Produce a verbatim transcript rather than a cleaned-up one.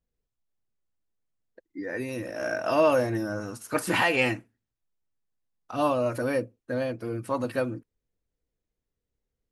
يعني اه يعني افتكرت في حاجه يعني. اه تمام تمام تمام، اتفضل كمل.